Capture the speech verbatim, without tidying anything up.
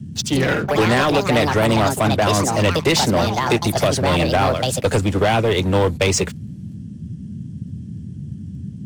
year. We're now looking at draining our fund balance an additional fifty plus million dollars because we'd rather ignore basic